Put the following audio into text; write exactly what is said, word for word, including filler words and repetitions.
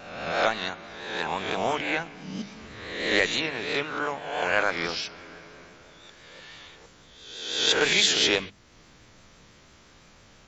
España, en memoria, y allí en el templo orar a Dios. Es preciso siempre